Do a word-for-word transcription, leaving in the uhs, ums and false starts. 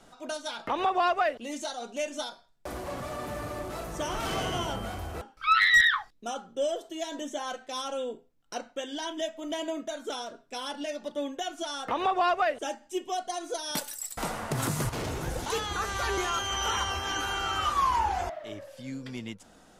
sir అమ్మ బాబాయ్ please sir వదిలేరు sir sir నా దోస్తు అండి సార్ కారు అది పెళ్ళాం లేకుండానే ఉంటారు సార్ కారు లేకపోతే ఉంటారు సార్ అమ్మ బాబాయ్ చచ్చిపోతారు సార్ A few minutes